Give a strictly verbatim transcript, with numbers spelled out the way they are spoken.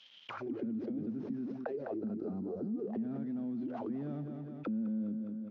Ach, das ist dieses Einwanderdrama. Ja, genau, Südkorea. Äh,